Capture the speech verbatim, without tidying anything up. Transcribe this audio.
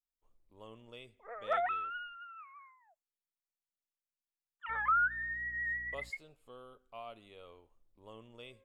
Lonely beggar. Bustin' for audio. Lonely